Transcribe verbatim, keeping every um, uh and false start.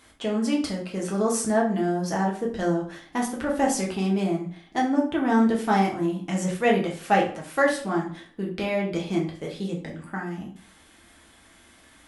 Jonesy took his little snub nose out of the pillow as the professor came in and looked around defiantly as if ready to fight the first one who dared to hint that he had been crying.